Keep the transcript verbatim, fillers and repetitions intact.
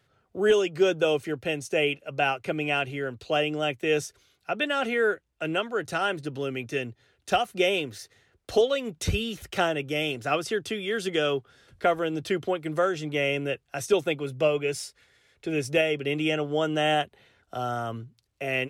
really good, though, if you're Penn State, about coming out here and playing like this. I've been out here a number of times to Bloomington. Tough games, pulling teeth kind of games. I was here two years ago covering the two-point conversion game that I still think was bogus to this day, but Indiana won that. Um, and